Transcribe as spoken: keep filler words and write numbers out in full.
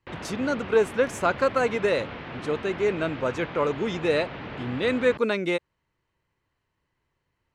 ಚಿನ್ನದ್ bracelet ಸಖತ್ತಾಗಿದೆ, ಜೊತೆಗೆ ನನ್ ಬಜೆಟ್ ಒಳಗೂ ಇದೆ. ಇನ್ನೇನ್ ಬೇಕು ನಂಗೆ?